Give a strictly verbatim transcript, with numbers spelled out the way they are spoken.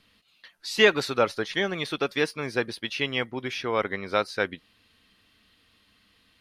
Все государства-члены несут ответственность за обеспечение будущего Организации Объединенных Наций.